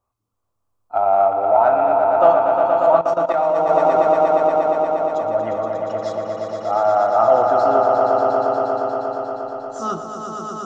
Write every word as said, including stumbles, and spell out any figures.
啊、呃，我玩的算是叫中文有点啊，然后就是自。